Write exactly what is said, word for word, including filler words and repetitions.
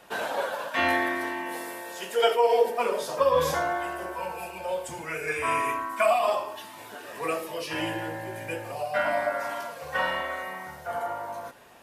Si tu réponds, alors ça bosse. Ils te prendront dans tous les cas pour la frangine que tu n'es pas.